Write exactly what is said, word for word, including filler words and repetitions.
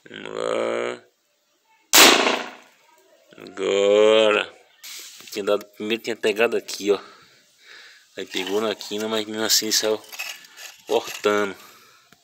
Agora. Tinha dado, primeiro tinha pegado aqui, ó. Aí pegou na quina, mas mesmo assim saiu cortando.